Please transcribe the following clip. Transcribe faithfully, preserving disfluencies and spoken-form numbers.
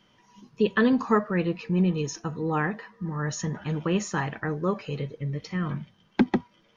The unincorporated communities of Lark, Morrison, and Wayside are located in the town.